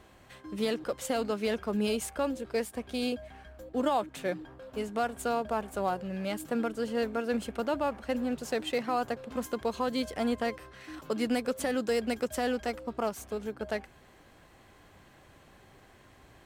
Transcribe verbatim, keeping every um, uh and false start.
wielko, pseudo-wielkomiejską, tylko jest taki uroczy. Jest bardzo, bardzo ładnym miastem, bardzo, się, bardzo mi się podoba. Chętnie bym tu sobie przyjechała tak po prostu pochodzić, a nie tak od jednego celu do jednego celu, tak po prostu, tylko tak